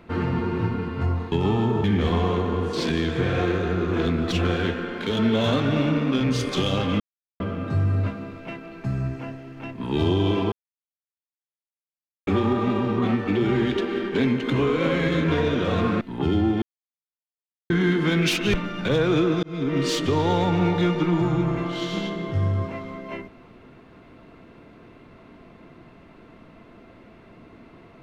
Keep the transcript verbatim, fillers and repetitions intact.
O ja, sie werden trecken an den Strand, wo Blumen blüht in grüne Land, wo Löwen schrie hell im Sturmgebrus.